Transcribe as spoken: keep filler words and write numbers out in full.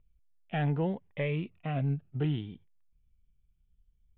angle A and B.